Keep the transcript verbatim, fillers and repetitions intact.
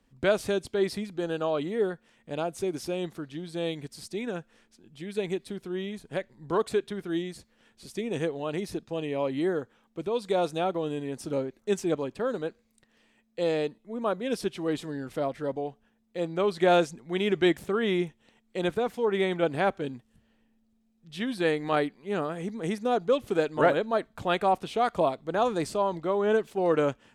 best headspace he's been in all year, and I'd say the same for Juzang Sestina. Juzang hit two threes. Heck, Brooks hit two threes. Sestina hit one. He's hit plenty all year. But those guys now going in the N C double A tournament, and we might be in a situation where you're in foul trouble, and those guys, we need a big three, and if that Florida game doesn't happen, Juzang might, you know, he, he's not built for that moment. Right. It might clank off the shot clock. But now that they saw him go in at Florida,